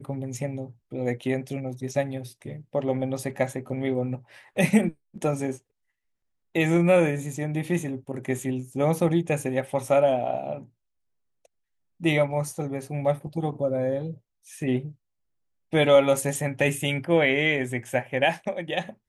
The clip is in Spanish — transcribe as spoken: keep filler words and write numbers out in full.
convenciendo, pero de aquí dentro de unos diez años que por lo menos se case conmigo, ¿no? Entonces, es una decisión difícil porque si lo vemos ahorita sería forzar a, digamos, tal vez un mal futuro para él, sí, pero a los sesenta y cinco es exagerado ya.